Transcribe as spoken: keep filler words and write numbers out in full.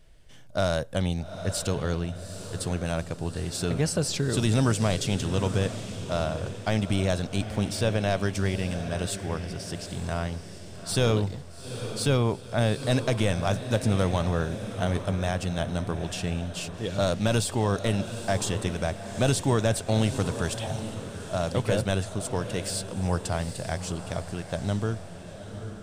Uh, I mean, it's still early. It's only been out a couple of days. So I guess that's true. So these numbers might change a little bit. Uh, IMDb has an eight point seven average rating, and the Metascore has a sixty-nine. So, so uh, and again, I, that's another one where I imagine that number will change. Yeah. Uh, Metascore, and actually I take that back. Metascore, that's only for the first half. Uh, because okay. Metascore takes more time to actually calculate that number.